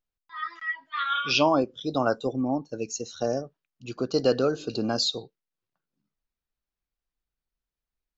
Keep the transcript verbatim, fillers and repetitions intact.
Jean est pris dans la tourmente avec ses frères, du côté d'Adolphe de Nassau.